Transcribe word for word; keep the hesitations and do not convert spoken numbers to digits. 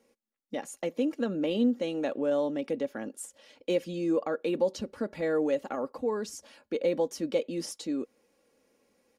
Yes, I think the main thing that will make a difference, if you are able to prepare with our course, be able to get used to